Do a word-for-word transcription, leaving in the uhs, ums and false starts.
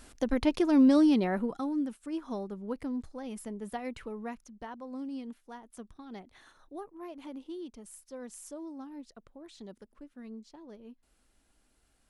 The particular millionaire who owned the freehold of Wickham Place and desired to erect Babylonian flats upon it, what right had he to stir so large a portion of the quivering jelly?